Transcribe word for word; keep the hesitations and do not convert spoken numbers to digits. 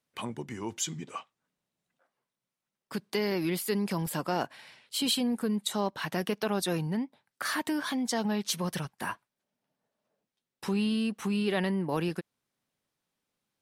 방법이 없습니다. 그때 윌슨 경사가 시신 근처 바닥에 떨어져 있는 카드 한 장을 집어들었다. 브이브이라는 머리 글